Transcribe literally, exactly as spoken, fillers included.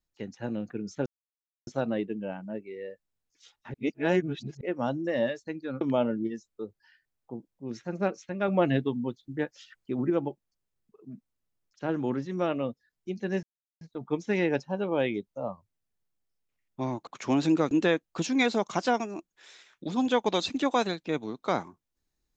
괜찮은 그런 설사나 이런 걸 안 하게. 아, 이게 꽤 많네. 생존만을 위해서도. 그, 그 생각, 생각만 해도 뭐 준비, 우리가 뭐 잘 모르지만은 인터넷에 좀 검색해가 찾아봐야겠다. 어, 그 좋은 생각. 근데 그 중에서 가장 우선적으로 챙겨가야 될 게 뭘까?